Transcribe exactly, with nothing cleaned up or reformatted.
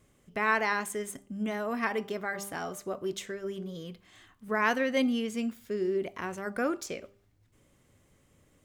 badasses know how to give ourselves what we truly need rather than using food as our go-to.